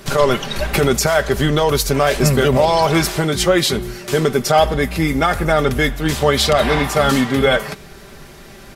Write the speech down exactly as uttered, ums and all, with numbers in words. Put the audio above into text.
Cullen can attack. If you notice tonight, it's been all his penetration. Him at the top of the key, knocking down the big three-point shot. And anytime you do that,